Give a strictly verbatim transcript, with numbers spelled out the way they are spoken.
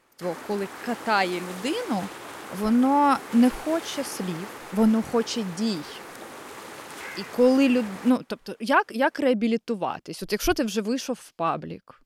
Коли катає людину, воно не хоче слів, воно хоче дій. І коли люд... ну, тобто, як, як реабілітуватись? От якщо ти вже вийшов в паблік,